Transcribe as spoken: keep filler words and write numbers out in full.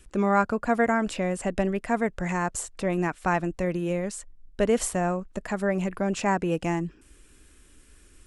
The Morocco-covered armchairs had been recovered, perhaps, during that five and thirty years, but if so, the covering had grown shabby again.